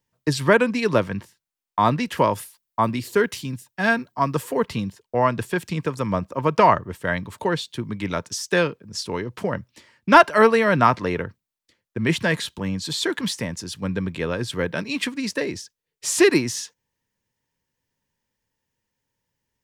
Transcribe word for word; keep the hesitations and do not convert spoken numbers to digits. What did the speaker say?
is read on the eleventh, on the twelfth, on the thirteenth, and on the fourteenth, or on the fifteenth of the month of Adar, referring, of course, to Megillat Esther in the story of Purim. Not earlier and not later. The Mishnah explains the circumstances when the Megillah is read on each of these days. Cities